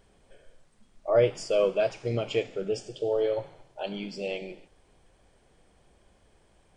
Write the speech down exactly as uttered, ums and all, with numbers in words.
Alright, so that's pretty much it for this tutorial on using